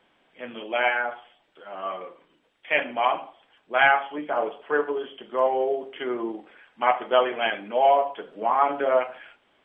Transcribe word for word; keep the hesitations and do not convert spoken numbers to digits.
in the last uh, ten months. Last week I was privileged to go to Matabeleland North, to Gwanda,